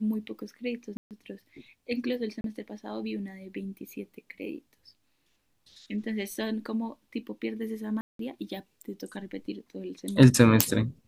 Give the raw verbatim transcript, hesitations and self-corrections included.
muy pocos créditos. Nosotros, incluso el semestre pasado vi una de veintisiete créditos. Entonces son como, tipo, pierdes esa materia y ya te toca repetir todo el semestre. El semestre.